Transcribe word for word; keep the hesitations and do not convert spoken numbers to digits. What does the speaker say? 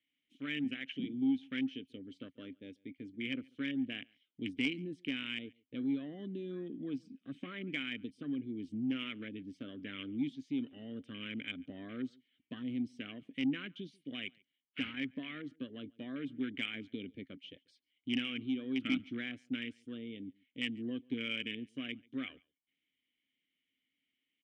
friends actually lose friendships over stuff like this, because we had a friend that was dating this guy that we all knew was a fine guy, but someone who was not ready to settle down. We used to see him all the time at bars by himself, and not just like dive bars, but like bars where guys go to pick up chicks, you know, and he'd always be dressed nicely and, and look good. And it's like, bro,